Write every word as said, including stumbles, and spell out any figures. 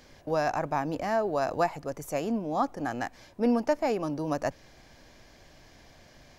وأربعمائة وواحد وتسعين مواطنا من منتفعي منظومة